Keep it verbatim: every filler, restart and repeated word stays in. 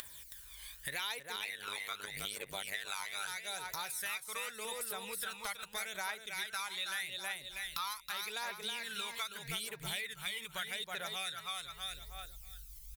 रात में लोगक भीड़ बढ़े लागल आ सैकड़ों लोग समुद्र तट पर रात बिता लेलैन आ अगला दिन लोगक भीड़ भरि दिन बढ़ैत रहल।